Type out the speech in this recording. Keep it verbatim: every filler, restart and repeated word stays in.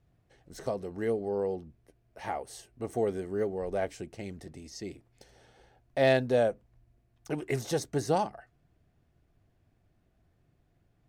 It was called the Real World House before the Real World actually came to D C And uh, it, it's just bizarre.